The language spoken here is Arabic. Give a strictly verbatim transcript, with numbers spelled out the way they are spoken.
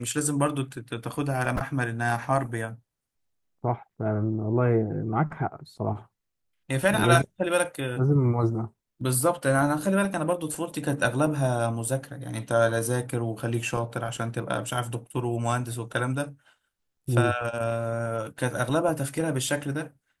مش لازم برضو ت- ت- تاخدها على محمل انها حرب يعني. صح فعلا والله، معاك حق الصراحة. هي فعلا على لازم خلي بالك. لازم موازنة. بالظبط، يعني انا خلي بالك، انا برضو طفولتي كانت اغلبها مذاكره، يعني انت لا ذاكر وخليك شاطر عشان تبقى مش عارف دكتور ومهندس والكلام ده. مم. فكانت اغلبها تفكيرها بالشكل ده.